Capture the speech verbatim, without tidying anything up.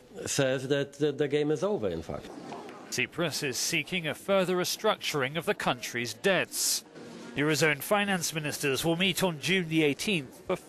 says that the, the game is over, in fact. Tsipras is seeking a further restructuring of the country's debts. Eurozone finance ministers will meet on June the eighteenth for